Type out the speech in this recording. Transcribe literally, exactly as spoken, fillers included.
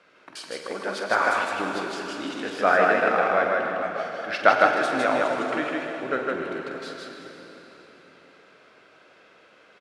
Zweck und das Datum ist nicht, es sei denn, aber gestattet es mir auch wirklich oder duldet es.